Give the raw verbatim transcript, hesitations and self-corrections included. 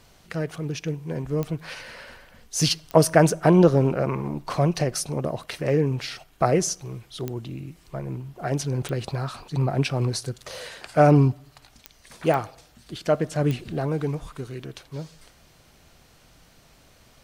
von bestimmten Entwürfen sich aus ganz anderen ähm, Kontexten oder auch Quellen speisten, so die man im Einzelnen vielleicht nach sich mal anschauen müsste. Ähm, ja, ich glaube, jetzt habe ich lange genug geredet, ne?